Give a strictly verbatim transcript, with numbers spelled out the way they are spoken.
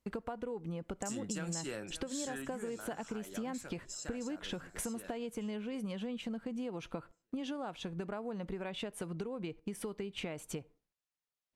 подробнее потому именно, что в ней рассказывается о крестьянских, привыкших к самостоятельной жизни женщинах и девушках, не желавших добровольно превращаться в дроби и сотые части.